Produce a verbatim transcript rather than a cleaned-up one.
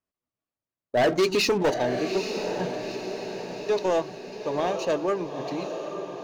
بعد یکیشون با خانواده‌شون آقا شما هم شلوار می‌پوشید؟